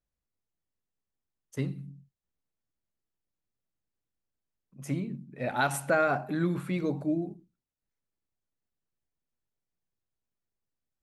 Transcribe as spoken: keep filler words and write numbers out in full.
¿sí? ¿Sí? Eh, hasta Luffy, Goku.